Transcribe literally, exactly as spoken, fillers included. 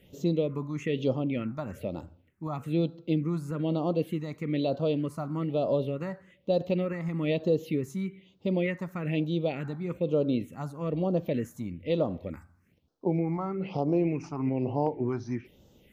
فلسطین را به گوش جهانیان برسانند. او افزود امروز زمان آن رسیده که ملت‌های مسلمان و آزاده در کنار حمایت سیاسی، حمایت فرهنگی و ادبی خود را نیز از آرمان فلسطین اعلام کنند. عموما همه مسلمان ها وظیفه